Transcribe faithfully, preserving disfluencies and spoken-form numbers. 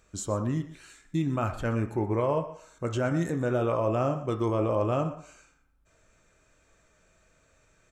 ثانی این محکمه کبرا و جمیع ملل عالم و دول عالم